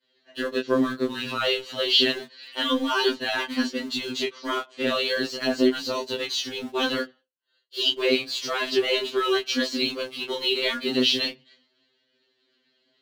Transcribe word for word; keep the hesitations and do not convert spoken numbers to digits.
With remarkably high inflation, and a lot of that has been due to crop failures as a result of extreme weather. Heat waves drive demand for electricity when people need air conditioning.